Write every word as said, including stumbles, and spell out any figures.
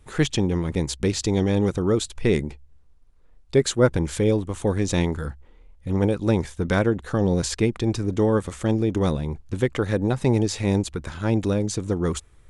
Christendom against basting a man with a roast pig. Dick's weapon failed before his anger, and when at length the battered colonel escaped into the door of a friendly dwelling, the victor had nothing in his hands but the hind legs of the roast